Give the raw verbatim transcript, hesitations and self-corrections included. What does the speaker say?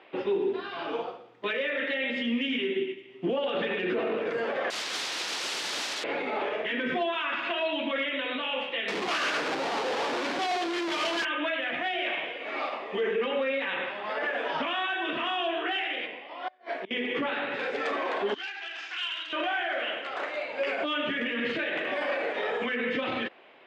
food. But everything she needed was in the cupboard. And before our souls were in the lost and pride, before we were on our way to hell with no way out, God was already in Christ, reconciling the world unto himself when justice